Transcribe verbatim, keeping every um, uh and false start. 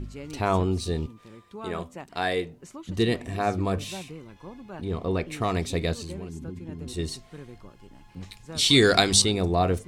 towns, and you know, I didn't have much, you know, electronics, I guess is one of the differences. Here I'm seeing a lot of